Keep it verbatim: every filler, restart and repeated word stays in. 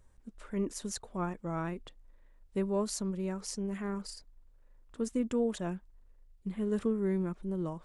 The prince was quite right. There was somebody else in the house. It was their daughter, in her little room up in the loft.